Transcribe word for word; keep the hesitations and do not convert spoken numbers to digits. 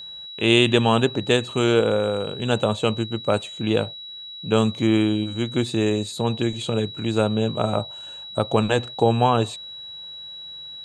et demander peut-être euh, une attention un peu plus particulière. Donc, euh, vu que c'est, ce sont eux qui sont les plus à même à, à connaître comment est-ce